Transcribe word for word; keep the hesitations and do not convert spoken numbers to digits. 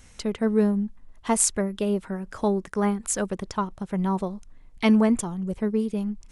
entered her room, Hesper gave her a cold glance over the top of her novel and went on with her reading.